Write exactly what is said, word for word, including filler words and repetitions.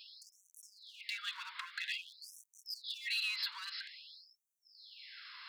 dealing with a broken ankle. Judy's was